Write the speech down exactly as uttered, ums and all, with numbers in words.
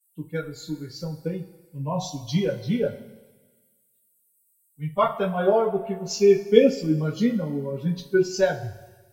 o que a ressurreição tem no nosso dia a dia? O impacto é maior do que você pensa ou imagina ou a gente percebe.